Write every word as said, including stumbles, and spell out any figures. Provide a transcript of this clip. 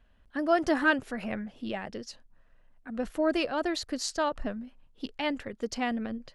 I'm going to hunt for him," he added, and before the others could stop him, he entered the tenement.